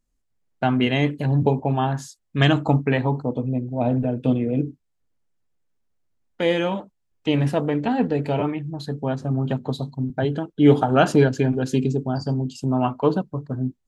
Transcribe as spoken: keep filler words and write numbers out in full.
También es, es un poco más, menos complejo que otros lenguajes de alto nivel, pero tiene esas ventajas de que ahora mismo se puede hacer muchas cosas con Python y ojalá siga siendo así, que se puedan hacer muchísimas más cosas, pues, pues